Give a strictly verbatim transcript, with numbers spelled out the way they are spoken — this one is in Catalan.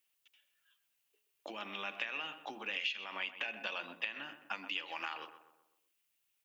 Quan la tela cobreix la meitat de l'antena en diagonal.